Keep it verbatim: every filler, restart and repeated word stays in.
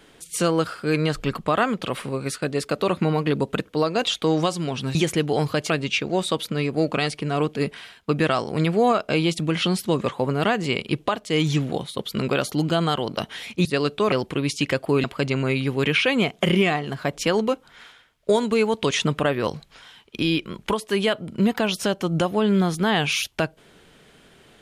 Целых несколько параметров, исходя из которых мы могли бы предполагать, что возможно, если бы он хотел, ради чего, собственно, его украинский народ и выбирал. У него есть большинство в Верховной Раде, и партия его, собственно говоря, слуга народа. И сделать то, провести какое необходимое его решение, реально хотел бы, он бы его точно провел. И просто я, мне кажется, это довольно, знаешь, так